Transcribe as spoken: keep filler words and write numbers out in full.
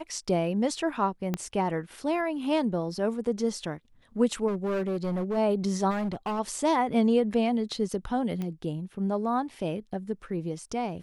Next day, Mister Hopkins scattered flaring handbills over the district, which were worded in a way designed to offset any advantage his opponent had gained from the lawn fete of the previous day.